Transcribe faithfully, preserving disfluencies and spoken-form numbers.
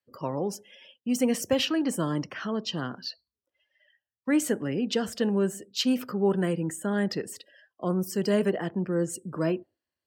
corals using a specially designed colour chart. Recently, Justin was Chief Coordinating Scientist on Sir David Attenborough's Great